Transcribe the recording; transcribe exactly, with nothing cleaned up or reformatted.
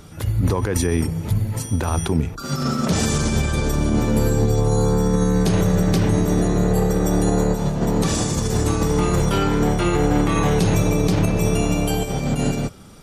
Događaji, datumi.